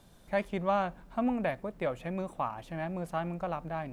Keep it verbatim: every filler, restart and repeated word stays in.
แค่คิดว่าถ้ามึงแดกก๋วยเตี๋ยวใช้มือขวาใช่ไหมมือซ้ายมึงก็รับได้